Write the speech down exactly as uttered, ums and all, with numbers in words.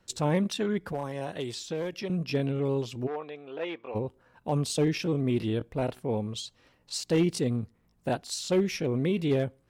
It's time to require a Surgeon General's warning label on social media platforms stating that social media